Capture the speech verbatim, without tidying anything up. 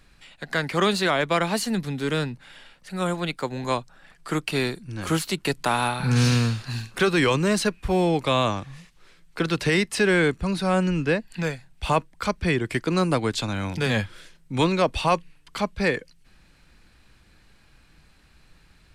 약간 결혼식 알바를 하시는 분들은 생각을 해보니까 뭔가 그렇게 네. 그럴 수도 있겠다. 음. 그래도 연애 세포가 그래도 데이트를 평소에 하는데 네. 밥 카페 이렇게 끝난다고 했잖아요. 네. 뭔가 밥 카페